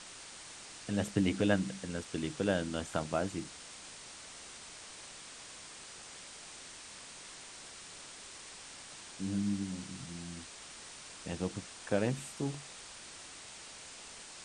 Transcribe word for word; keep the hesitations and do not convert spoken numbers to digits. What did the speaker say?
En las películas, en las películas no es tan fácil. Mm, ¿Eso crees tú?